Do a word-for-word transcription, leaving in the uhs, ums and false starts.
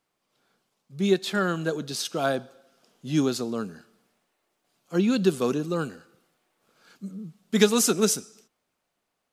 be a term that would describe you as a learner? Are you a devoted learner? Because listen, listen.